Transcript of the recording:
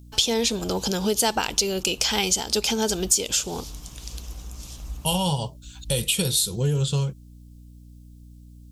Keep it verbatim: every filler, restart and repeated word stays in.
片什么的，我可能会再把这个给看一下，就看他怎么解说。哦，哎，确实，我有时候